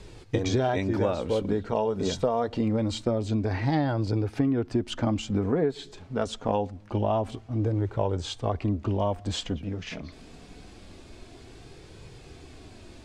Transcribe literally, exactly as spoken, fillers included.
in, exactly, in gloves. That's what they call it, the yeah. stocking. When it starts in the hands and the fingertips comes to the wrist, that's called gloves, and then we call it stocking glove distribution.